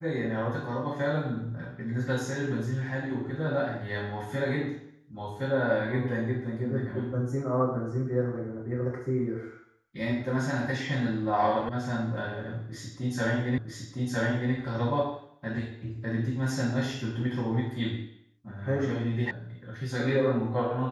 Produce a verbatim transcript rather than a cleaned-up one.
يعني عربيات الكهرباء فعلًا بالنسبة لسعر البنزين الحالي وكده، لأ هي موفّرة جدًا، موفّرة جدًا، جدًا، جدًا ال كمان. البنزين آه، البنزين بيغلى، بيغلى كتير. يعني أنت مثلًا هتشحن العربية مثلًا ب بستين، سبعين جنيه بستين، سبعين جنيه كهربا، هتدّيك هتدّيك مثلًا مَشي تلتمية، أربعمية كيلو. أنا أنا أيوه. شايف إن دي ح رخيصة جدًا أيوه. مقارنةً